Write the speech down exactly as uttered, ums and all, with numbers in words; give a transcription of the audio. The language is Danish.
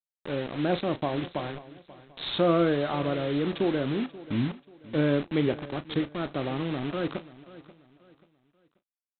øh, og masser af faglig sparring, så øh, arbejder jeg hjemme to dage om ugen. Mm. Øh, men jeg kunne godt tænke mig, at der var nogle andre i